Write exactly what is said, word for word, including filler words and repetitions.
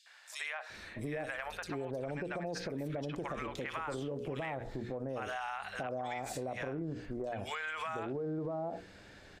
Sí, Mira, sí, desde Ayamonte estamos tremendamente satisfechos por lo que va a suponer para la, para provincia, la provincia de Huelva, de Huelva